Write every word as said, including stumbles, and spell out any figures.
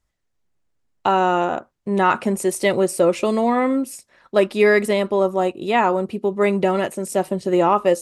uh not consistent with social norms. Like your example of like, yeah, when people bring donuts and stuff into the office,